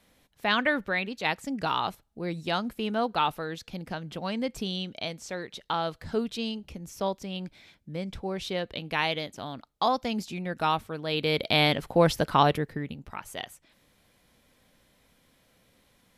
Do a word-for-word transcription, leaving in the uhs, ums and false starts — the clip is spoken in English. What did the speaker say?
Founder of Brandy Jackson Golf, where young female golfers can come join the team in search of coaching, consulting, mentorship, and guidance on all things junior golf related, and of course the college recruiting process.